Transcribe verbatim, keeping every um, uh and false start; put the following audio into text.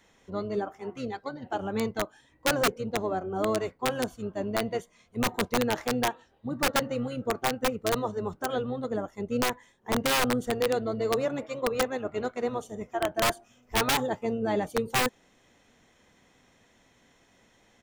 donde la Argentina, con el Parlamento, con los distintos gobernadores, con los intendentes, hemos construido una agenda muy potente y muy importante y podemos demostrarle al mundo que la Argentina ha entrado en un sendero en donde gobierne quien gobierne, lo que no queremos es dejar atrás jamás la agenda de las infancias.